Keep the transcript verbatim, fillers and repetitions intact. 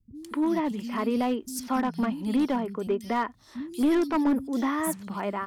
बुढा भिखारीलाई सडकमा हिँडिरहेको देख्दा मेरो त मन उदास भएर